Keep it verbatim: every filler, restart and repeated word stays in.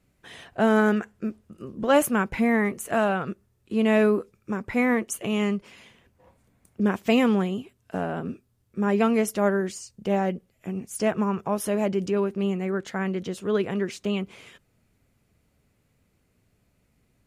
Um, bless my parents, um, you know, my parents and my family, um, my youngest daughter's dad and stepmom also had to deal with me, and they were trying to just really understand.